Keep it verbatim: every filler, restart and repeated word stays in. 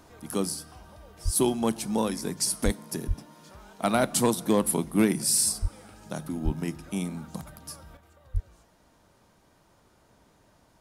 because so much more is expected. And I trust God for grace that we will make impact.